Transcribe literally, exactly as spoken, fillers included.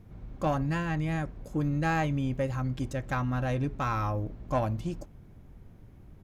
ก่อนหน้าเนี่ยคุณได้มีไปทำกิจกรรมอะไรหรือเปล่าก่อนที่